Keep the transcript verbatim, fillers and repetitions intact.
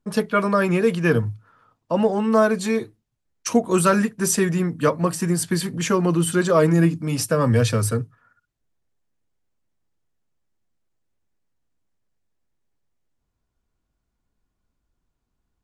tekrardan aynı yere giderim. Ama onun harici çok özellikle sevdiğim, yapmak istediğim spesifik bir şey olmadığı sürece aynı yere gitmeyi istemem ya şahsen.